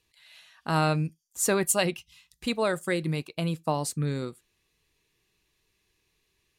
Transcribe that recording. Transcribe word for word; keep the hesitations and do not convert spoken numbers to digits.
Um, so it's like people are afraid to make any false move.